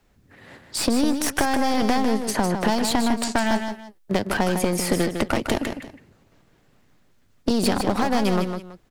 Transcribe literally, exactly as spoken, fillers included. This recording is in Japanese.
死に疲れだるさを代謝の力で改善するって書いてある。いいじゃん。お肌にも